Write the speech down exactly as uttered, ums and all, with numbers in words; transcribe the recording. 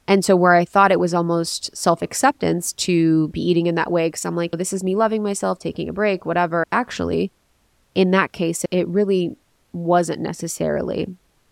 And so where I thought it was almost self-acceptance to be eating in that way, because I'm like, this is me loving myself, taking a break, whatever. Actually, in that case, it really wasn't necessarily.